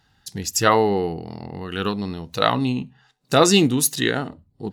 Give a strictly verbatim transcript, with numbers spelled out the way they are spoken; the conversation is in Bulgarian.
сме изцяло въглеродно неутрални. Тази индустрия от